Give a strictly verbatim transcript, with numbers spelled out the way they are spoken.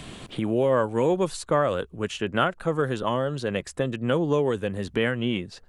He wore a robe of scarlet which did not cover his arms and extended no lower than his bare knees.